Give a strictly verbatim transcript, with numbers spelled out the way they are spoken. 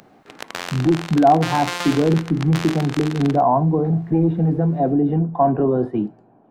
This blog has figured significantly in the ongoing creationism-evolution controversy.